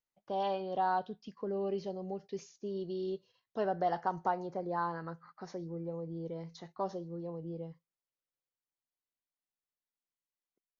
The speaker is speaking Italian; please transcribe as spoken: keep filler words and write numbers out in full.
tenera, tutti i colori sono molto estivi. Poi vabbè, la campagna italiana, ma co- cosa gli vogliamo dire? Cioè, cosa gli vogliamo dire?